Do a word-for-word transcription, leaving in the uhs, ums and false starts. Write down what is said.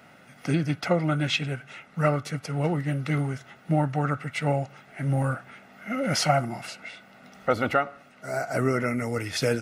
the, the total initiative relative to what we're going to do with more Border Patrol and more uh, asylum officers. President Trump? I really don't know what he said.